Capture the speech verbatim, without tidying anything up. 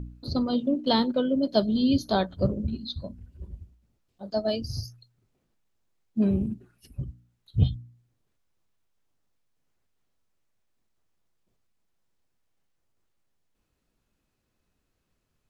समझ लूं, प्लान कर लूं, मैं तभी स्टार्ट करूंगी इसको, अदरवाइज। हम्म।